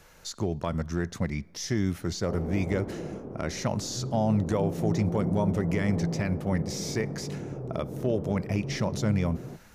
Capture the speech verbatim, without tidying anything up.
Scored by Madrid, twenty-two for Celta Vigo. Uh, shots on goal, fourteen point one per game to ten point six. Uh, four point eight shots only on